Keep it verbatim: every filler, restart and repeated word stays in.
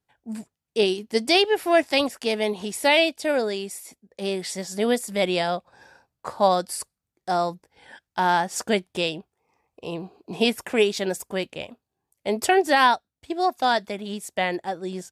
a, the day before Thanksgiving, he decided to release his, his newest video called uh, uh, Squid Game. His creation of Squid Game. And it turns out, people thought that he spent at least